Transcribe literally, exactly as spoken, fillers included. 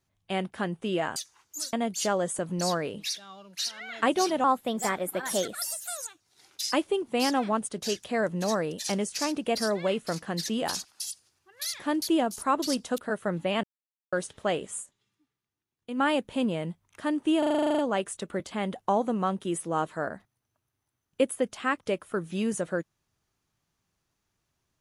and Kunthea. Anna jealous of Nori. I don't at all think that is the case. I think Vanna wants to take care of Nori and is trying to get her away from Kunthea. Kunthea probably took her from Vanna in the first place. In my opinion, Kunthea likes to pretend all the monkeys love her. It's the tactic for views of her